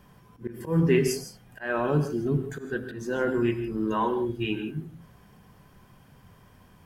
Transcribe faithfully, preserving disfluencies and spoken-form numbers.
Before this, I always looked to the desert with longing.